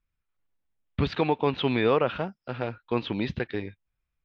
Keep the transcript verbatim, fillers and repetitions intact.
Pues como consumidor, ajá, ajá, consumista que...